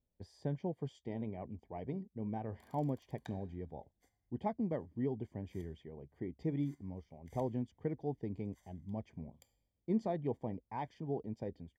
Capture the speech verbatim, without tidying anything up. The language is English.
essential for standing out and thriving, no matter how much technology evolves. We're talking about real differentiators here, like creativity, emotional intelligence, critical thinking, and much more. Inside, you'll find actionable insights and